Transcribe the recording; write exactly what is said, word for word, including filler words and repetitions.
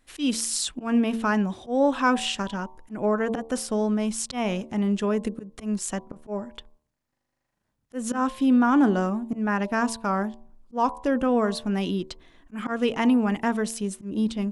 Feasts, one may find the whole house shut up, in order that the soul may stay and enjoy the good things set before it. The Zafi Manalo in Madagascar lock their doors when they eat, and hardly anyone ever sees them eating.